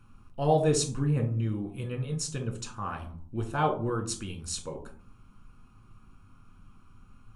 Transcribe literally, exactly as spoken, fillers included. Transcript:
All this Brienne knew in an instant of time, without words being spoken.